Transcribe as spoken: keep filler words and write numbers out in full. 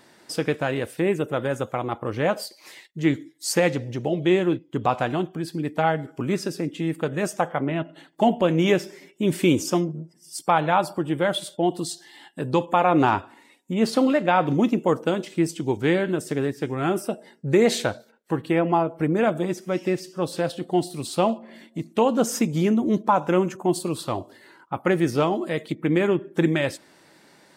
A Secretaria fez, através da Paraná Projetos, de sede de bombeiro, de batalhão de polícia militar, de polícia científica, destacamento, companhias, enfim, são espalhados por diversos pontos do Paraná. E isso é um legado muito importante que este governo, a Secretaria de Segurança, deixa, porque é uma primeira vez que vai ter esse processo de construção e todas seguindo um padrão de construção. A previsão é que primeiro trimestre